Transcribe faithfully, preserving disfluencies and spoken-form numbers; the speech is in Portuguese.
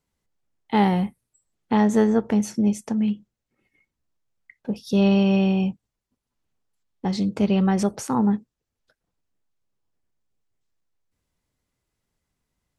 É, às vezes eu penso nisso também, porque a gente teria mais opção, né?